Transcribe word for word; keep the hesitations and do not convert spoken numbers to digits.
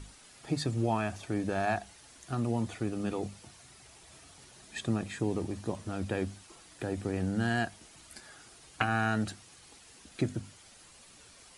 piece of wire through there and the one through the middle, just to make sure that we've got no de debris in there, and give the